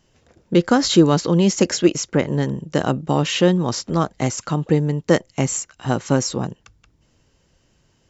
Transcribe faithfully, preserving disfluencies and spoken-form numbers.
because she was only six weeks pregnant the abortion was not as complicated as her first one